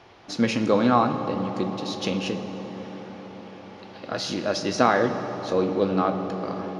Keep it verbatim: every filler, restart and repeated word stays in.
transmission going on, then you could just change it as you as desired, so it will not uh,